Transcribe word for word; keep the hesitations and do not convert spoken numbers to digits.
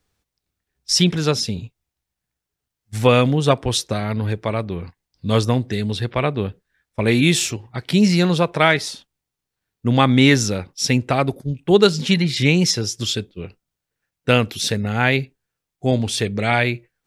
Simples assim. Vamos apostar no reparador. Nós não temos reparador. Falei isso há quinze anos atrás. Numa mesa, sentado com todas as diligências do setor. Tanto o Senai, como o Sebrae,